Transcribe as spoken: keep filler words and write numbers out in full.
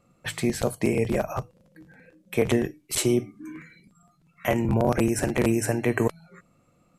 Industries of the area are cattle, sheep and more recently tourism.